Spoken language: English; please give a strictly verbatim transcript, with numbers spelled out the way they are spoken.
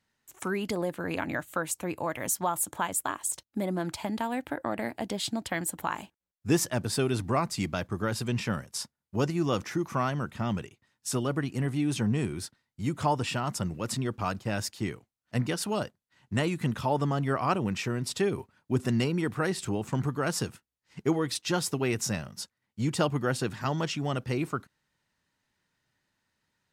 Free delivery on your first three orders while supplies last. Minimum ten dollars per order. Additional terms apply. This episode is brought to you by Progressive Insurance. Whether you love true crime or comedy, celebrity interviews or news, you call the shots on what's in your podcast queue. And guess what? Now you can call them on your auto insurance too with the Name Your Price tool from Progressive. It works just the way it sounds. You tell Progressive how much you want to pay for...